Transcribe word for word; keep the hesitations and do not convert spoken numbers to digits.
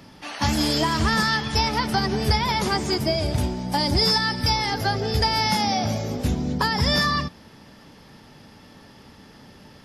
अल्लाह के बंदे हंस दे, अल्लाह के बंदे